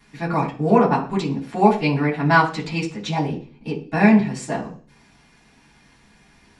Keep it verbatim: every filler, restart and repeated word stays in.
Forgot all about putting the forefinger in her mouth to taste the jelly. It burned her so.